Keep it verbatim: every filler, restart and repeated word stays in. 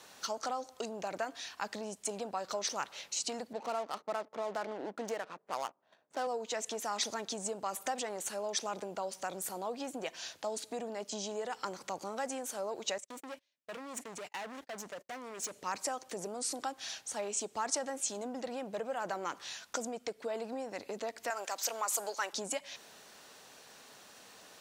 Халықаралық ұйымдардан аккредиттелген байқаушылар, шетелдік бұқаралық ақпарат құралдарының өкілдері қапталады. Сайлау учаскесі ашылған кезден бастап және сайлаушылардың дауыстарын санау кезінде дауыс беру нәтижелері анықталғанға дейін сайлау учаскесінде бір мезгілде әрбір кандидаттан немесе партиялық тізімін ұсынған саяси партиядан сенім білдірген бір-бір адамнан қызметтік куәлігі мен редакцияның тапсырмасы болған кезде